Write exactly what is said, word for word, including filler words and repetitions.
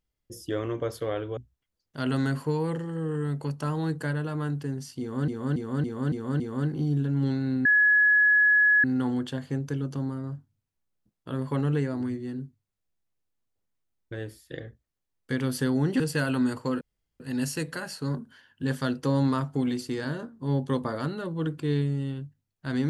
¿Sí o no pasó algo? A lo mejor costaba muy cara la mantención ion, ion, ion, ion, ion, y la- mu- no mucha gente lo tomaba. A lo mejor no le iba muy bien. Puede ser. Pero según yo, o sea, a lo mejor en ese caso le faltó más publicidad o propaganda porque a mí